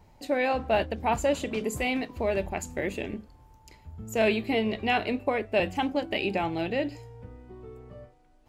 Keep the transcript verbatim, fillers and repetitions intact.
tutorial, but the process should be the same for the Quest version. So you can now import the template that you downloaded.